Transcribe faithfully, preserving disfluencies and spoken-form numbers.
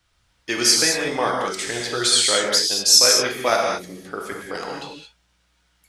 It was faintly marked with transverse stripes and slightly flattened from perfect round.